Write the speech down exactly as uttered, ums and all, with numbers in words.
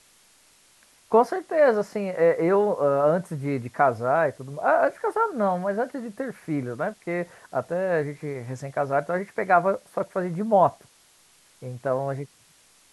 Com certeza, assim, é, eu ah, antes de, de casar e tudo mais, ah, antes de casar não, mas antes de ter filhos, né? Porque até a gente recém-casado, então a gente pegava, só que fazia de moto. Então a gente